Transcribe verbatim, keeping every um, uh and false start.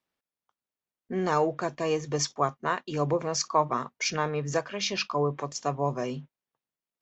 Nauka ta jest bezpłatna i obowiązkowa, przynajmniej w zakresie szkoły podstawowej